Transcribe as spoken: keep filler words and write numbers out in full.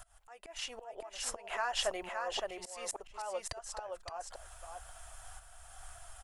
I guess she won't want to sling hash anymore when she sees the pile of dust I've got.